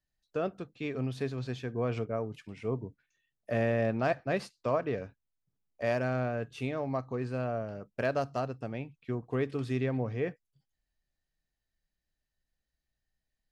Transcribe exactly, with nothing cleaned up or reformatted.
Tanto que, eu não sei se você chegou a jogar o último jogo, é, na, na história, era, tinha uma coisa pré-datada também, que o Kratos iria morrer.